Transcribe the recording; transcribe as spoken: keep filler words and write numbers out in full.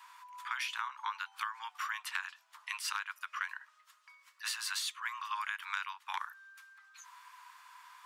Push down on the thermal print head inside of the printer. This is a spring-loaded metal bar.